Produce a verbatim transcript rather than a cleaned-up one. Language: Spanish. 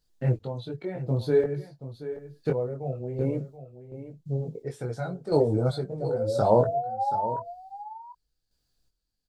Entonces, ¿qué? Entonces, entonces se vuelve como muy, como muy, muy estresante o yo no sé, como cansador.